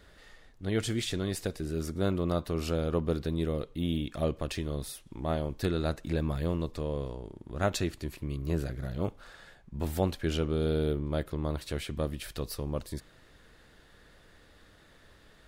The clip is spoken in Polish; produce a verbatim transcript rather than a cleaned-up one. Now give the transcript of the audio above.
No i oczywiście, no niestety, ze względu na to, że Robert De Niro i Al Pacino mają tyle lat, ile mają, no to raczej w tym filmie nie zagrają, bo wątpię, żeby Michael Mann chciał się bawić w to, co Martin